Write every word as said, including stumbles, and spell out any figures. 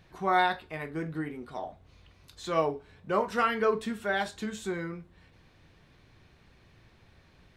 quack, and a good greeting call. So don't try and go too fast too soon.